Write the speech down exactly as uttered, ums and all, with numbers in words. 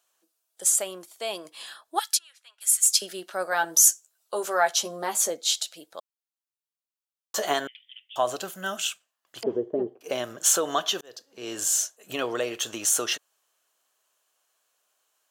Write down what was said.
the same thing. What do you think is this T V program's overarching message to people? To end on a positive note, because I think um, so much of it is, you know, related to these social